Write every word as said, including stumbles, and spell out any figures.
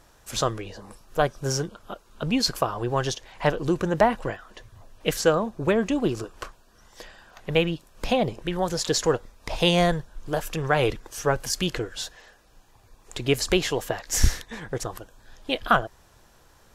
for some reason. Like there's an, a, a music file, we want to just have it loop in the background. If so, where do we loop? And maybe panning. Maybe we want this to sort of pan left and right throughout the speakers to give spatial effects or something. Yeah, I don't know.